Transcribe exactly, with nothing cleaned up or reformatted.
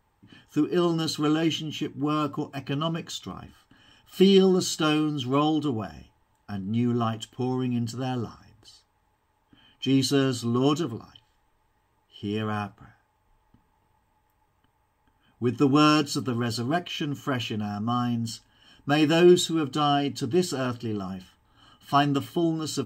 through illness, relationship, work or economic strife, feel the stones rolled away and new light pouring into their lives. Jesus, Lord of life, hear our prayer. With the words of the resurrection fresh in our minds, may those who have died to this earthly life find the fullness of